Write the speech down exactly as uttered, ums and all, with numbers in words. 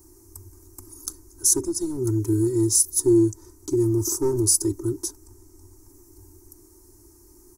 The second thing I'm going to do is to give a more formal statement.